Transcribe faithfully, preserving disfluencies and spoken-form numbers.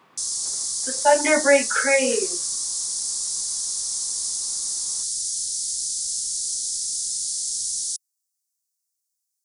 The Thunderbird craze.